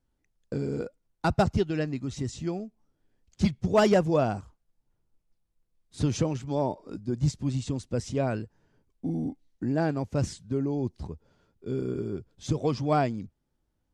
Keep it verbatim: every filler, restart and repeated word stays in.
euh, à partir de la négociation, qu'il pourra y avoir ce changement de disposition spatiale où l'un en face de l'autre euh, se rejoignent